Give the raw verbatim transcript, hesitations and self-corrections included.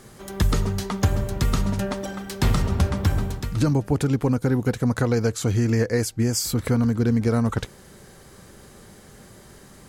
Jambo pote lipo na karibu katika makala idhaa ya Kiswahili ya S B S ukiwa na Migode Migerano katika